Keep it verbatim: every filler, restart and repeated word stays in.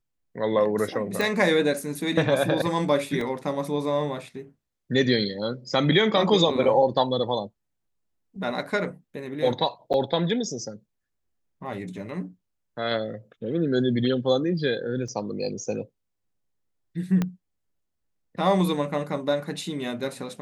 Vallahi Sen, uğraşamam sen kanka. kaybedersin söyleyeyim. Asıl o zaman başlıyor. Ortam asıl o zaman başlıyor. Ne diyorsun ya? Sen biliyorsun kanka o Tabii zaman böyle bu. ortamları falan. Ben akarım. Beni biliyorum. Orta, ortamcı mısın sen? Hayır canım. Ha, ne bileyim öyle biliyorum falan deyince öyle sandım yani seni. Tamam o zaman kankam ben kaçayım ya. Ders çalışmam